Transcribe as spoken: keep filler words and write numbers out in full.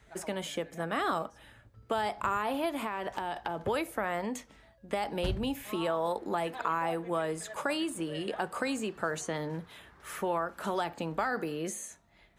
I was gonna ship them out. But I had had a, a boyfriend that made me feel like I was crazy, a crazy person for collecting Barbies.